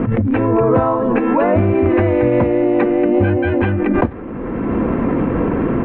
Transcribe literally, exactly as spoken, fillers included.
You were only waiting.